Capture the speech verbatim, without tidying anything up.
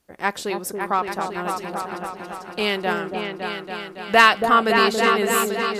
Actually, it was a crop top, not a tank top. And, um, and, and, and that combination is